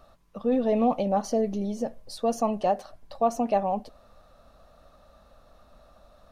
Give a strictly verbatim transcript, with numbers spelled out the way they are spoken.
Rue Raymond et Marcel Glize, soixante-quatre, trois cent quarante